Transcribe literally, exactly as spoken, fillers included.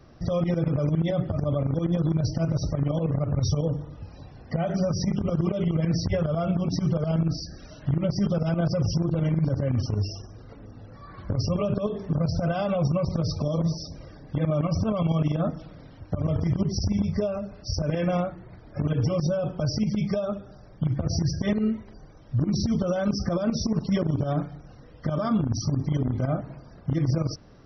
Història de Catalunya per la vergonya d'un estat espanyol repressor que ha exercit una dura violència davant d'uns ciutadans i unes ciutadanes absolutament indefensos. Però sobretot restarà en els nostres cors i en la nostra memòria per l'actitud cívica, serena, coratjosa, pacífica i persistent d'uns ciutadans que van sortir a votar, que vam sortir a votar i exercir